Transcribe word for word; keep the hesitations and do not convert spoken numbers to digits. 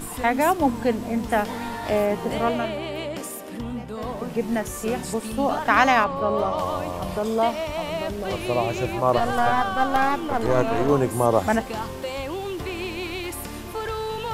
حاجه ممكن انت آه تقرا لنا الجبنه السيح. بصوا تعالى يا عبد الله عبد الله عبد الله بصراحه شيف ما راح. عبد الله عبد الله عبد الله عيونك ما راح.